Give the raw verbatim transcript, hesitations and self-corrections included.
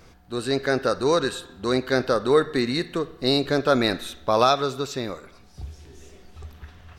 dos encantadores, do encantador perito em encantamentos. Palavras do Senhor.